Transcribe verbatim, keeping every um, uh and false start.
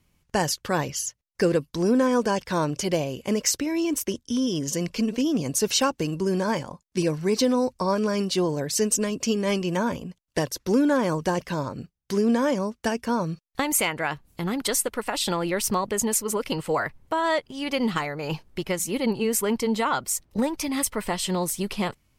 Best price. Go to Blue Nile dot com today and experience the ease and convenience of shopping Blue Nile, the original online jeweler since nineteen ninety-nine. That's Blue Nile dot com. Blue Nile dot com. I'm Sandra, and I'm just the professional your small business was looking for. But you didn't hire me because you didn't use LinkedIn Jobs. LinkedIn has professionals you can't